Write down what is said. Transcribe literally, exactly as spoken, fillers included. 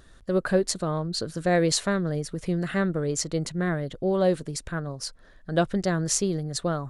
There were coats of arms of the various families with whom the Hanburys had intermarried all over these panels, and up and down the ceiling as well.